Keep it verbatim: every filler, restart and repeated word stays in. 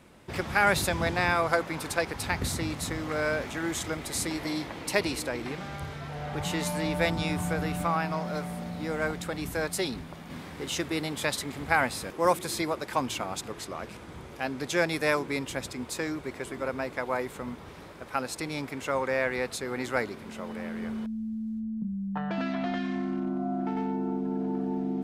In comparison, we're now hoping to take a taxi to uh, Jerusalem to see the Teddy Stadium, which is the venue for the final of Euro twenty thirteen. It should be an interesting comparison. We're off to see what the contrast looks like, and the journey there will be interesting too, because we've got to make our way from a Palestinian-controlled area to an Israeli-controlled area.